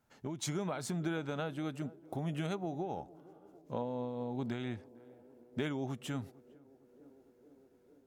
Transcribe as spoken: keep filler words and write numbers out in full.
요 지금 말씀드려야 되나? 제가 좀 고민 좀 해보고 어 내일 내일 오후쯤